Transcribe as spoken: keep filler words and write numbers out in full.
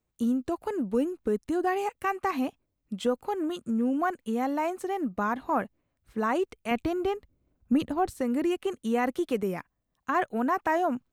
ᱤᱧ ᱛᱚᱠᱷᱚᱱ ᱵᱟᱹᱧ ᱯᱟᱹᱛᱭᱟᱹᱣ ᱫᱟᱲᱮᱭᱟᱜ ᱠᱟᱱ ᱛᱟᱦᱮᱸ ᱡᱚᱠᱷᱚᱱ ᱢᱤᱫ ᱧᱩᱢᱟᱱ ᱮᱭᱟᱨᱞᱟᱭᱮᱱᱥ ᱨᱮᱱ ᱵᱟᱨ ᱦᱚᱲ ᱯᱷᱞᱟᱭᱤᱴ ᱮᱴᱮᱱᱰᱮᱱᱴ ᱢᱤᱫᱦᱚᱲ ᱥᱟᱸᱜᱷᱟᱨᱤᱭᱟᱹ ᱠᱤᱱ ᱤᱭᱟᱹᱨᱠᱤ ᱠᱮᱫᱮᱭᱟ ᱟᱨ ᱚᱱᱟ ᱛᱟᱭᱚᱢ